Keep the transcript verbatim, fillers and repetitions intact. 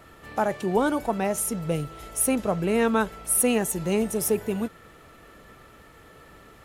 para que o ano comece bem, sem problema, sem acidentes. Eu sei que tem muito